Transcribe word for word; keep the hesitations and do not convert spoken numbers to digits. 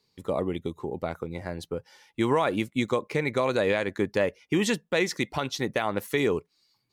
you've got a really good quarterback on your hands. But you're right. You've, you've got Kenny Golladay, who had a good day. He was just basically punching it down the field.